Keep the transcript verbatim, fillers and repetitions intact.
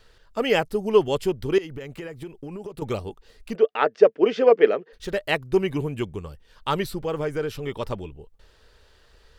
আমি এতগুলো বছর ধরে এই ব্যাঙ্কের একজন অনুগত গ্রাহক, কিন্তু আজ যা পরিষেবা পেলাম সেটা একদমই গ্রহণযোগ্য নয়। আমি সুপারভাইজারের সঙ্গে কথা বলব।